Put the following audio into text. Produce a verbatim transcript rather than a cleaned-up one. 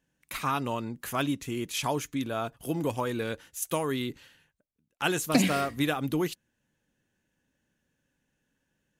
Kanon, Qualität, Schauspieler, Rumgeheule, Story, alles, was da wieder am Durch